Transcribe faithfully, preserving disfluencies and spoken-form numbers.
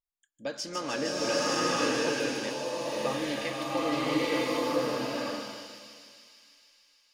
Bâtiment à l'est de la ville de Parmi les capitales mondiales.